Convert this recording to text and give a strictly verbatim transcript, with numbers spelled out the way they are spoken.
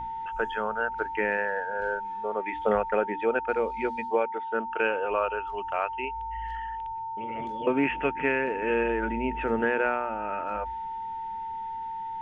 stagione perché eh, non ho visto nella televisione, però io mi guardo sempre i risultati. Mm, ho visto che eh, all'inizio non era